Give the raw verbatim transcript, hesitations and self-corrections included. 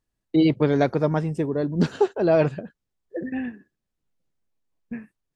Y pues es la cosa más insegura del mundo, la verdad.